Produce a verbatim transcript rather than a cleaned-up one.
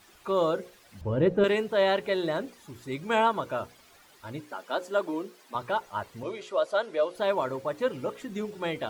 कर बरे तरेन तयार केल्ल्यान सुसेग मेळ्ळा म्हाका आनी ताकाच लागून म्हाका आत्मविश्वासान वेवसाय वाडोवपाचेर लक्ष दिवंक मेळटा.